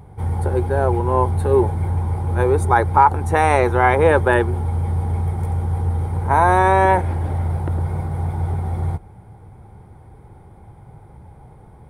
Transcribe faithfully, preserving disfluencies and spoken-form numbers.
Take that one off too. Maybe it's like popping tags right here, baby. Hi.